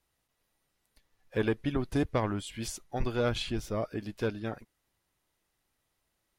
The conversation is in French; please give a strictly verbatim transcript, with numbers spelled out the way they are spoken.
Elle est pilotée par le Suisse Andrea Chiesa et l'Italien